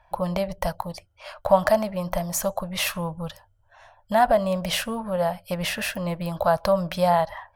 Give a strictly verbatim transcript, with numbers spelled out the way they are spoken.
kunda ebitakuri konka nibintamisa okubishuubura naaba nimbishuubura ebishushu nibinkwata omu byara.